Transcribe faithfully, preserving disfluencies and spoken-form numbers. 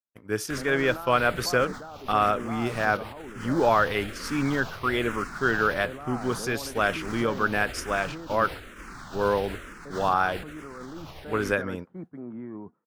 This is going to be a fun episode. Uh, we have, you are a senior creative recruiter at Publicis slash Leo Burnett slash Arc Worldwide. What does that mean?